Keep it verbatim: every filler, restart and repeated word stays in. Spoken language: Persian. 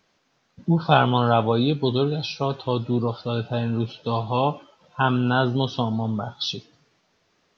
او فرمانروایی بزرگش را تا دورافتادهترین روستاها هم نظم و سامان بخشید.